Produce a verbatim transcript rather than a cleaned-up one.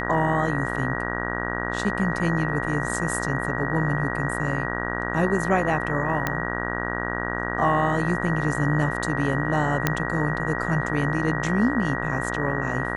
all you think," she continued with the insistence of a woman who can say, "I was right after all. All you think it is enough to be in love and to go into the country and lead a dreamy pastoral life.